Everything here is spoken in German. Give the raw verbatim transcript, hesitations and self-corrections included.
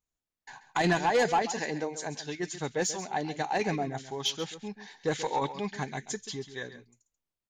Eine Reihe weiterer Änderungsanträge zur Verbesserung einiger allgemeiner Vorschriften der Verordnung kann akzeptiert werden.